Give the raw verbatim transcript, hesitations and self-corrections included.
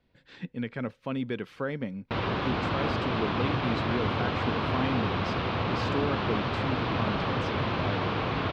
in a kind of funny bit of framing, it tries to relate these real factual findings historically to the contents of the Bible.